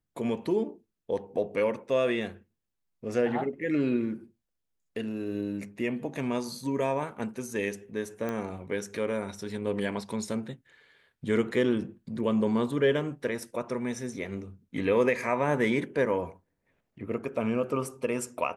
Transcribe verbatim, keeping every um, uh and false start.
como tú o, o peor todavía. O sea, yo Ajá. creo que el, el tiempo que más duraba antes de, es- de esta vez que ahora estoy siendo ya más constante, yo creo que el, cuando más duré eran tres, cuatro meses yendo. Y luego dejaba de ir, pero yo creo que también otros tres, cuatro.